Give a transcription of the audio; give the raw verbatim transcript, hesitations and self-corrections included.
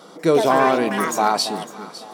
goes on in your classes.